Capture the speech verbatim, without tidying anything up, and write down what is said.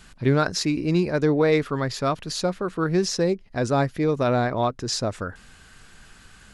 I do not see any other way for myself to suffer for his sake, as I feel that I ought to suffer.